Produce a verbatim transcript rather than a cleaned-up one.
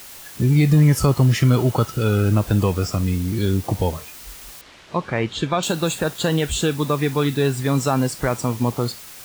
Jedynie co, to musimy układ napędowy sami kupować. Okej, okay. Czy wasze doświadczenie przy budowie bolidu jest związane z pracą w, motor...